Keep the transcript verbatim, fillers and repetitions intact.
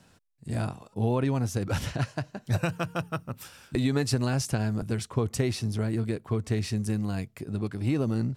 Yeah. Well, what do you want to say about that? You mentioned last time there's quotations, right? You'll get quotations in like the book of Helaman